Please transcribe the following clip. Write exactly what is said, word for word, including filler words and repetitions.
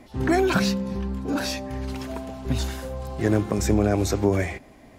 Relax. Relax. Yan ang pangsimula mo sa buhay.